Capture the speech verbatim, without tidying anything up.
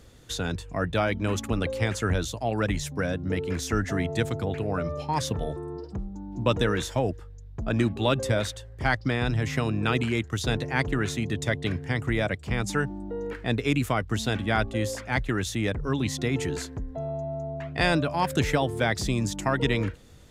percent are diagnosed when the cancer has already spread, making surgery difficult or impossible. But there is hope. A new blood test, Pacman, has shown ninety-eight percent accuracy detecting pancreatic cancer and eighty-five percent Yatis accuracy at early stages. And off-the-shelf vaccines targeting